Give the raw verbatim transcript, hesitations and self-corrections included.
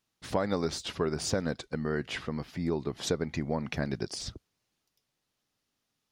Finalists for the Senate emerged from a field of seventy-one candidates.